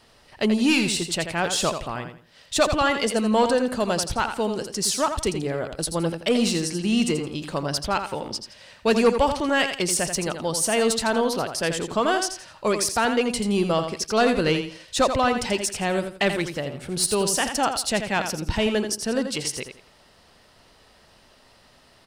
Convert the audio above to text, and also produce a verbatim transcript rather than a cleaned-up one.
And you should check out Shopline. Shopline is the modern commerce platform that's disrupting Europe as one of Asia's leading e-commerce platforms. Whether your bottleneck is setting up more sales channels like social commerce or expanding to new markets globally, Shopline takes care of everything from store setups, checkouts and payments to logistics.